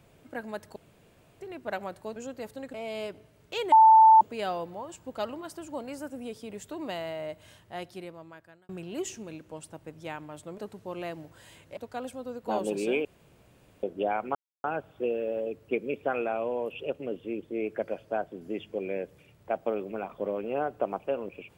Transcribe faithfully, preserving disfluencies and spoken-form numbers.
Πραγματικό. Τι είναι η πραγματικότητα, νομίζω ότι αυτό είναι. Ε, είναι η οποία όμως που καλούμαστε ως γονείς να τη διαχειριστούμε, ε, κύριε Μαμάκα. Να μιλήσουμε λοιπόν στα παιδιά μας, νομίζω του πολέμου. Ε, το κάλεσμα το δικό σας. Ε. Παιδιά μας ε, και εμείς σαν λαός έχουμε ζήσει καταστάσεις δύσκολες τα προηγούμενα χρόνια. Τα μαθαίνουν στο